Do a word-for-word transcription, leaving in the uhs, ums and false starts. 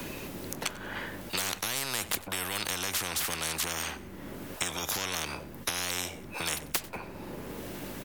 na I N E C dey run elections for Naija. You go call am I N E C.